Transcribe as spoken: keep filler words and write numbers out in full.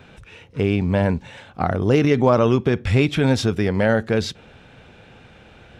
Amen. Our Lady of Guadalupe, patroness of the Americas,